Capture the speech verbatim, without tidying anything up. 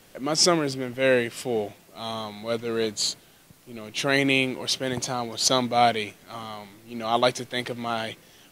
My summer has been very full, um, whether it's, you know, training or spending time with somebody. Um, you know, I like to think of my